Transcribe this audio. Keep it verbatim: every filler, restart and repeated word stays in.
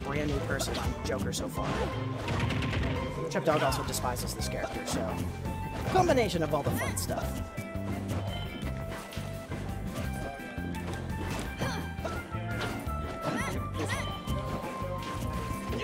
brand new person on Joker so far. Chip Dog also despises this character, so combination of all the fun stuff.